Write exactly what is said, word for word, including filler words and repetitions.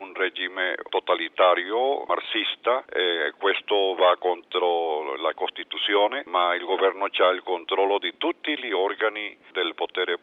un regime totalitario marxista, e questo va contro la Costituzione, ma il governo ha il controllo di tutti gli organi del potere